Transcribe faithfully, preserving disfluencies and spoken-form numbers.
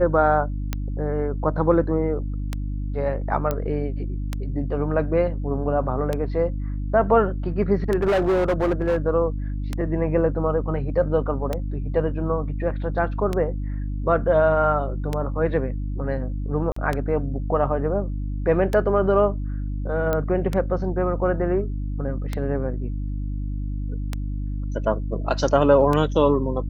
বা কথা বলে তুমি যে আমার এই দুইটা রুম লাগবে, রুম গুলা ভালো লেগেছে, তারপর কি কি ফেসিলিটি লাগবে ওটা বলে দিলে, ধরো শীতের দিনে গেলে তোমার ওখানে হিটার দরকার পড়ে, তো হিটারের জন্য কিছু এক্সট্রা চার্জ করবে, বাট তোমার হয়ে যাবে, মানে রুম আগে থেকে বুক করা হয়ে যাবে। পেমেন্টটা তোমার ধরো টোয়েন্টি ফাইভ পার্সেন্ট পেমেন্ট করে দিলেই মানে সেরে যাবে আর কি। আচ্ছা তারপর আচ্ছা তাহলে অরুণাচল মনে